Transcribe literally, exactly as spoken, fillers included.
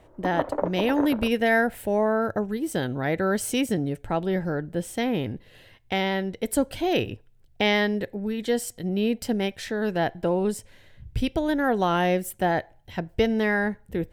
that may only be there for a reason, right? Or a season. You've probably heard the saying, and it's okay. And we just need to make sure that those people in our lives that have been there through